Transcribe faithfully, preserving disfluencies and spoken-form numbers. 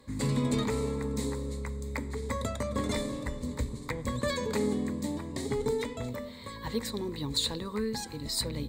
Avec son ambiance chaleureuse et le soleil